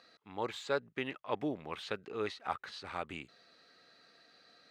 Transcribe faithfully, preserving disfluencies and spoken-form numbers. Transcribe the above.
مُرثد بن ابو مُرثد ٲسۍ اکھ صحابی.